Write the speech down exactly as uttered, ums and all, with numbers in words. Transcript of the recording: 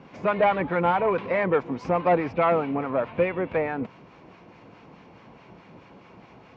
Sundown in Granada with Amber from Somebody's Darling, one of our favorite bands.